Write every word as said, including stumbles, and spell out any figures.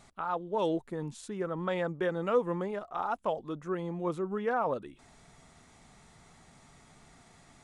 I woke and seeing a man bending over me, I thought the dream was a reality.